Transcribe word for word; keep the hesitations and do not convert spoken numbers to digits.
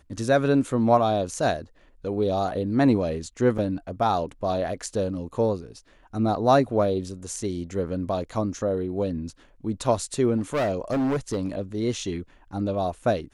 It is evident from what I have said that we are in many ways driven about by external causes, and that like waves of the sea driven by contrary winds, we toss to and fro, unwitting of the issue and of our fate.